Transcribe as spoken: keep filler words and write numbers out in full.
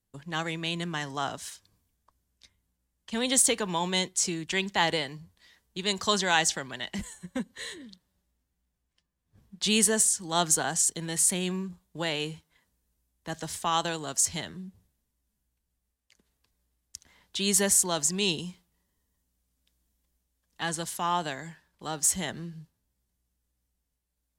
Now remain in my love. Can we just take a moment to drink that in? Even close your eyes for a minute. Jesus loves us in the same way that the Father loves him. Jesus loves me as a Father loves him.